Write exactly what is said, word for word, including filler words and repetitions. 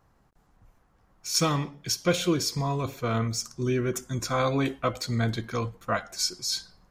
Some, especially smaller firms, leave it entirely up to medical practices.